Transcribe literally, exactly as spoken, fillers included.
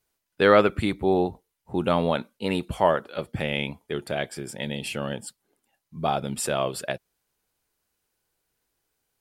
there are other people who don't want any part of paying their taxes and insurance by themselves. At